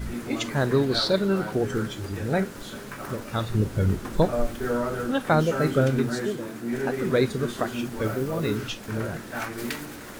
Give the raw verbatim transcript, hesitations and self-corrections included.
Each candle was seven and a quarter inches in length, not counting the cone at the top, and I found that they burned instantly at the rate of a fraction over one inch in length.